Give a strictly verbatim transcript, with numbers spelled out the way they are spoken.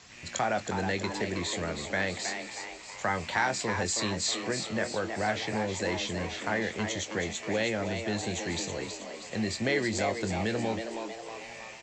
caught up in the negativity surrounding banks. Frown Castle has seen Sprint network rationalization and higher interest rates weigh on the business recently, and this may result in minimal